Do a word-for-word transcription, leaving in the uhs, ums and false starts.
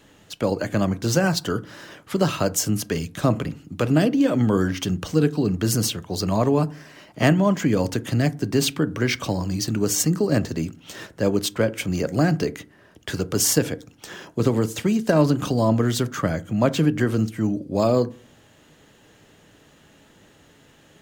spelled economic disaster, for the Hudson's Bay Company. But an idea emerged in political and business circles in Ottawa and Montreal to connect the disparate British colonies into a single entity that would stretch from the Atlantic to the Pacific. With over three thousand kilometers of track, much of it driven through wild